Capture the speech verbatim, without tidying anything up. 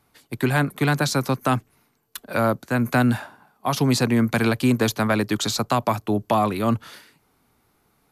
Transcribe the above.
Ja kyllähän, kyllähän tässä tota, tämän, tämän asumisen ympärillä kiinteistön välityksessä tapahtuu paljon.